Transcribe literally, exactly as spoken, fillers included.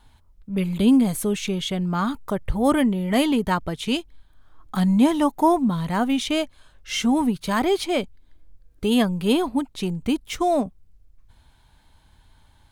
Building એસોસિએશનમાં કઠોર નિર્ણય લીધા પછી અન્ય લોકો મારા વિશે શું વિચારે છે તે અંગે હું ચિંતિત છું.